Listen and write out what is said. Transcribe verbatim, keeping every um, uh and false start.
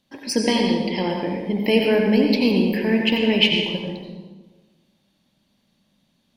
It was abandoned, however, in favor of maintaining current generation equipment.